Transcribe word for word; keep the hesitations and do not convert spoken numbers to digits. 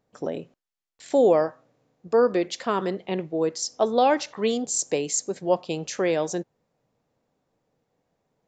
four. Burbage Common and Woods, a large green space with walking trails and